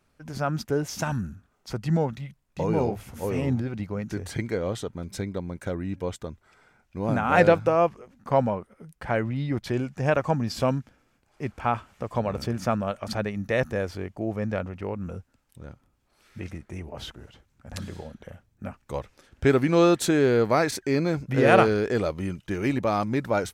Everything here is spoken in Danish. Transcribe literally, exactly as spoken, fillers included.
det samme sted sammen. Så de må, de, de oh, må for oh, fanden vide, hvad de går ind det til. Det tænker jeg også, at man tænkte om man Kyrie i Boston. Nu har Nej, der, der kommer Kyrie jo til. Det her, der kommer de som et par, der kommer ja. der til sammen, og så er det endda deres gode ven, der Andrew Jordan med. Ja. Hvilket, det er jo også skørt, at han løber rundt der. Nå. Godt. Peter, vi er nået til vejs ende. Vi er der. Øh, eller vi, det er jo egentlig bare midtvejs.